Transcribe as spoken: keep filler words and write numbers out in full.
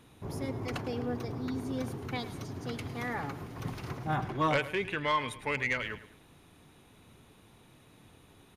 Said that they were the easiest pets to take care of. Ah, well. I think your mom was pointing out your